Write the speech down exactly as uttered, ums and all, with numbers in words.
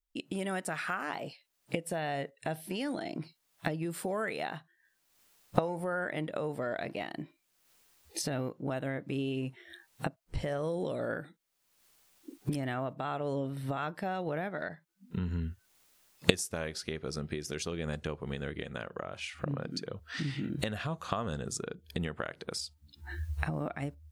you know, it's a high. It's a, a feeling, a euphoria over and over again. So whether it be a pill or, you know, a bottle of vodka, whatever. Mm-hmm. It's that escapism piece. They're still getting that dopamine. They're getting that rush from mm-hmm. it too. Mm-hmm. And how common is it in your practice? Oh, I